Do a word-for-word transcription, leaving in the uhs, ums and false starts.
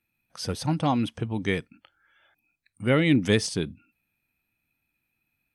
So sometimes people get very invested